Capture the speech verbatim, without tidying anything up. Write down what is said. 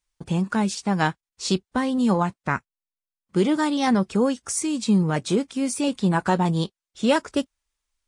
展開したが、失敗に終わった。ブルガリアの教育水準はじゅうきゅうせいきなかばに飛躍的